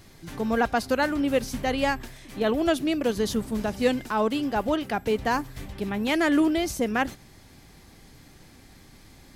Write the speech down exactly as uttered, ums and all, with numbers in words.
Como la Pastoral Universitaria y algunos miembros de su fundación Aoringa Vuelcapeta, que mañana lunes se marcha